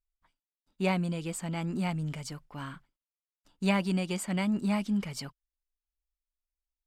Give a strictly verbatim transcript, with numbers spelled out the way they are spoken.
야민에게서 난 야민 가족과 야긴에게서 난 야긴 가족,